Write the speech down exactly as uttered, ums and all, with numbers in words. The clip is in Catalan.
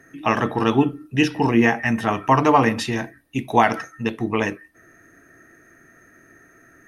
El recorregut discorria entre el Port de València i Quart de Poblet.